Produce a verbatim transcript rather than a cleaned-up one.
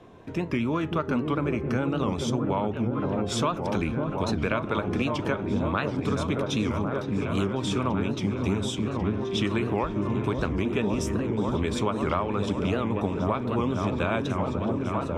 Em oitenta e oito, a cantora americana lançou o álbum Softly, considerado pela crítica o mais introspectivo e emocionalmente intenso. Shirley Horn foi também pianista e começou a ter aulas de piano com quatro anos de idade.